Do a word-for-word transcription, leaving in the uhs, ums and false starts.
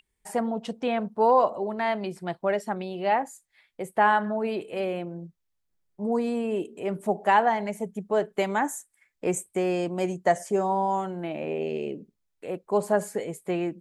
Hace mucho tiempo, una de mis mejores amigas estaba muy, eh, muy enfocada en ese tipo de temas, este, meditación, eh, eh, cosas este,